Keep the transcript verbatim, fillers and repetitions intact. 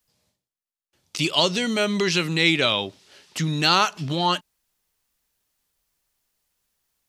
The other members of NATO do not want